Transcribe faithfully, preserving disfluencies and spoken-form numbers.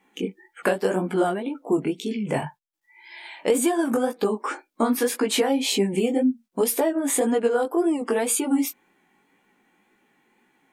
в котором плавали кубики льда. Сделав глоток, он со скучающим видом уставился на белокурую красивую